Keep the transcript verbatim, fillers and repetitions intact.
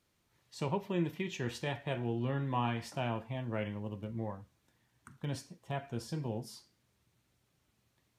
So hopefully in the future, StaffPad will learn my style of handwriting a little bit more. I'm going to tap the symbols